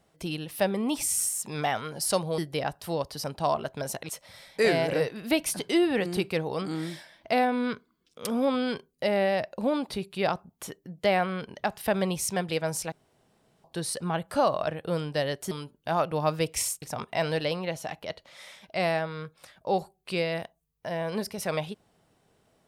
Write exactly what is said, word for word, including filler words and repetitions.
till feminismen som hon tidiga tvåtusentalet men eh, växt ur mm. tycker hon. Mm. Eh, hon eh, hon tycker ju att den att feminismen blev en slags statusmarkör under tiden, ja, då har växt liksom ännu längre säkert. Eh, och eh, nu ska jag se om jag hittar